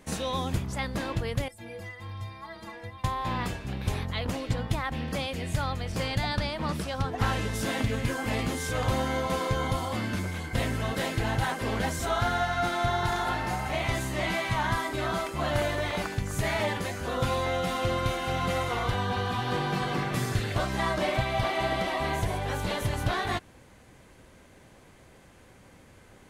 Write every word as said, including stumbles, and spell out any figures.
Ya no puedes esperar. Hay mucho que aprender y eso me llena de emoción. Hay un sueño y una ilusión dentro de cada corazón. Este año puede ser mejor. Otra vez las clases van a...